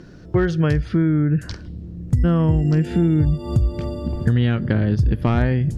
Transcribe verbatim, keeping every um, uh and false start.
Where's my food? No, my food. Hear me out, guys. If I